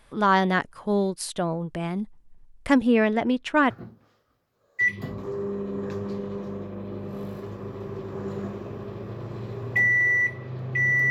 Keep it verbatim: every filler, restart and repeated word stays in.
lie on that cold stone, Ben. Come here and let me try.